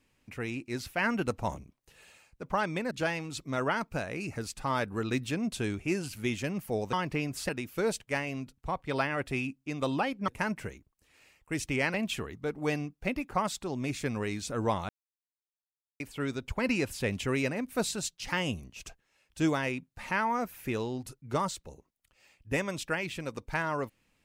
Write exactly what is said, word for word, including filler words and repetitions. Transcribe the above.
country is founded upon. The Prime Minister, James Marape, has tied religion to his vision for the nineteenth century, first gained popularity in the late country, Christianity, but when Pentecostal missionaries arrived through the twentieth century, an emphasis changed to a power-filled gospel. Demonstration of the power of